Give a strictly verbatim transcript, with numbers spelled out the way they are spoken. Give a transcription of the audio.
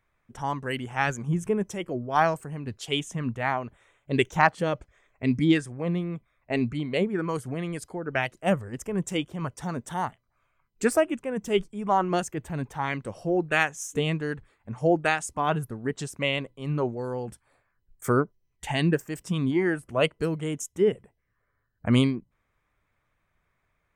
Tom Brady has, and he's going to take a while for him to chase him down and to catch up and be as winning and be maybe the most winningest quarterback ever. It's going to take him a ton of time. Just like it's going to take Elon Musk a ton of time to hold that standard and hold that spot as the richest man in the world for ten to fifteen years like Bill Gates did. I mean,